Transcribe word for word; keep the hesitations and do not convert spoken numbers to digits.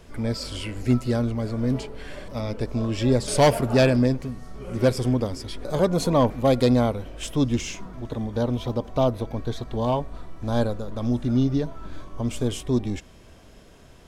Nesses vinte anos, mais ou menos, a tecnologia sofre diariamente diversas mudanças. A Rádio Nacional vai ganhar estúdios ultramodernos adaptados ao contexto atual, na era da, da multimídia. Vamos ter estúdios